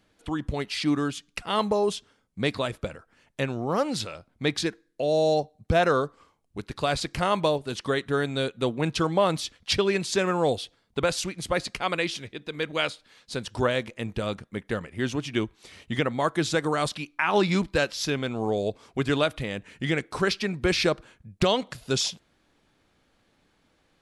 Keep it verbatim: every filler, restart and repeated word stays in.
three-point shooters, combos make life better. And Runza makes it all better with the classic combo that's great during the, the winter months, chili and cinnamon rolls. The best sweet and spicy combination to hit the Midwest since Greg and Doug McDermott. Here's what you do. You're going to Marcus Zagorowski alley-oop that cinnamon roll with your left hand. You're going to Christian Bishop dunk the...